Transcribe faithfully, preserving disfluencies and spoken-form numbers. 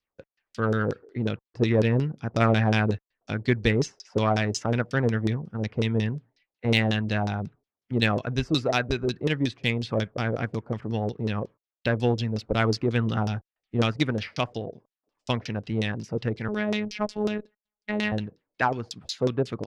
for, you know, to get in. I thought I had a good base, so I signed up for an interview, and I came in, and uh, you know, this was uh, the, the interviews changed, so I, I I feel comfortable, you know, divulging this. But I was given, uh, you know, I was given a shuffle function at the end, so take an array and shuffle it, and that was so difficult